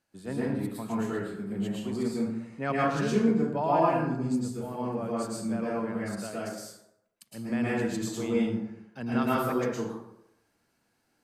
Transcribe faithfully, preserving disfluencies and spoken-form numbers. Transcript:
presented is contrary to conventional wisdom. Now, now presuming that Biden wins the final votes in the battleground states and manages to win enough electoral